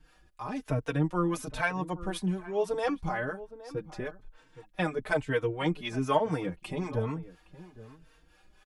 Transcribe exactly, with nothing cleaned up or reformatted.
I thought that emperor was the title of a person who rules an empire, said Tip, and the country of the Winkies is only a kingdom.